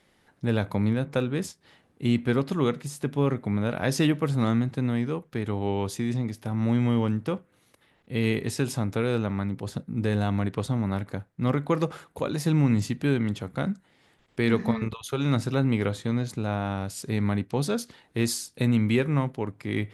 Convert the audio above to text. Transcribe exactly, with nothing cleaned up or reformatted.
de la comida tal vez. Y pero otro lugar que sí te puedo recomendar, a ese yo personalmente no he ido, pero sí dicen que está muy muy bonito. Eh, es el santuario de la mariposa, de la mariposa monarca. No recuerdo cuál es el municipio de Michoacán, pero Ujú. cuando suelen hacer las migraciones las eh, mariposas es en invierno porque